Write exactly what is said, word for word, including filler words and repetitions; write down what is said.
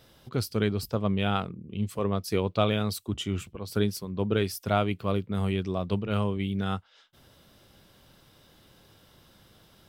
z ktorej dostávam ja informácie o Taliansku, či už prostredníctvom dobrej stravy, kvalitného jedla, dobrého vína.